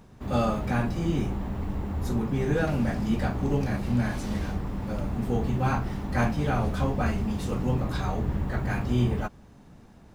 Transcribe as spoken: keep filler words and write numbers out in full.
การที่สมมติมีเรื่องแบบนี้กับผู้ร่วมงานขึ้นมาใช่ไหมครับคุณโฟคิดว่าการที่เราเข้าไปมีส่วนร่วมกับเขากับการที่เรา